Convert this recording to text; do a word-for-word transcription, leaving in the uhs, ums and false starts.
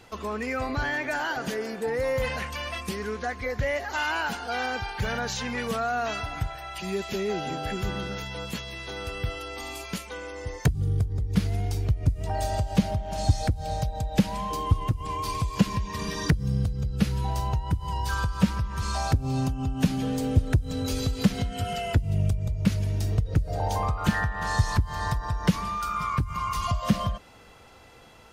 ここにお前がベイベーいるだけでああ悲しみは消えてゆく